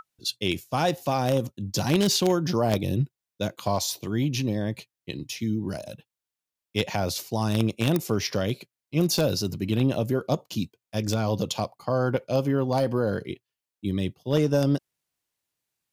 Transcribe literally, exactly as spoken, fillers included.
a five five dinosaur dragon that costs three generic and two red. It has flying and first strike, and says at the beginning of your upkeep, exile the top card of your library. You may play them